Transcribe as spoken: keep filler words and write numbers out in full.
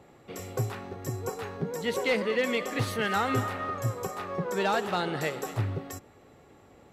जिसके हृदय में कृष्ण नाम विराजमान है।